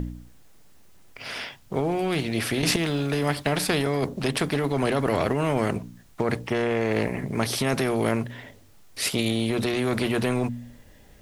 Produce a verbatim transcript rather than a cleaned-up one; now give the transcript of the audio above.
Uy, difícil de imaginarse. Yo, de hecho, quiero como ir a probar uno, weón. Porque imagínate, weón, si yo te digo que yo tengo un